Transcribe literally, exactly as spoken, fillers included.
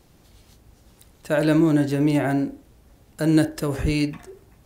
تعلمون جميعا أن التوحيد